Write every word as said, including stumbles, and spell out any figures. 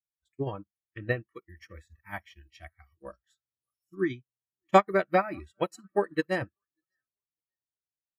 one, and then put your choice into action and check how it works. Three, talk about values. What's important to them?